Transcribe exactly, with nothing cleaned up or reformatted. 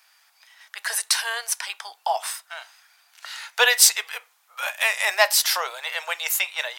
because it turns people off. Mm. But it's... It, it, and that's true. And, and when you think, you know,